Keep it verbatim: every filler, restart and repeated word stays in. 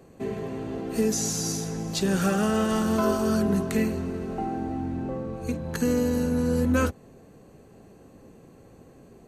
इस जहान के एक